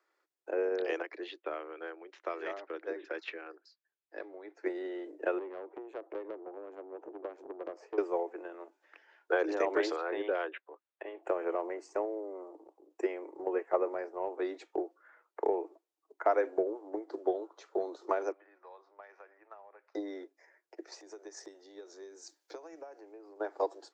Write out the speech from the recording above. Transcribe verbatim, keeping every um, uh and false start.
É, é inacreditável, né? Muito talento para dezessete anos. É muito, e é legal que ele já pega a bola, já monta debaixo do braço e resolve, né? Não, é, eles têm personalidade, tem, pô. Então, geralmente são, tem molecada mais nova aí, tipo, pô, o cara é bom, muito bom, tipo, um dos mais habilidosos, mas ali na hora que, que precisa decidir, às vezes, pela idade mesmo, né? Falta de